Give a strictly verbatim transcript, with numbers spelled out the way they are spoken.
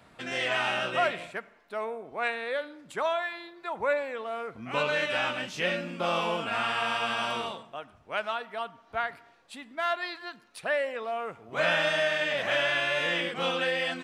In the alley. I shipped away and joined a whaler. Bully down in Shinbo now. And when I got back, she'd married a tailor. Way, hey, bully in